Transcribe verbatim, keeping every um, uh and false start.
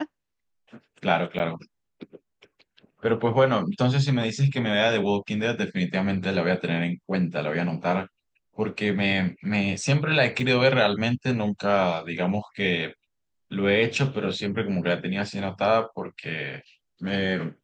Claro, claro. Pero pues bueno, entonces si me dices que me vea The Walking Dead, definitivamente la voy a tener en cuenta, la voy a anotar, porque me, me, siempre la he querido ver realmente, nunca, digamos que lo he hecho, pero siempre como que la tenía así anotada porque me,